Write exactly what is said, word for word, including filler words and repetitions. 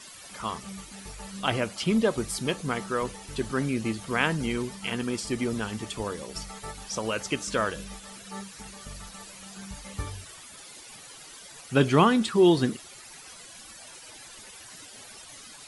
com. I have teamed up with Smith Micro to bring you these brand new Anime Studio nine tutorials. So let's get started. The drawing tools in